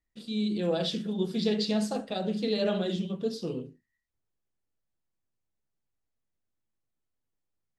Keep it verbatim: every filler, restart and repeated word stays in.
Que eu acho que o Luffy já tinha sacado que ele era mais de uma pessoa.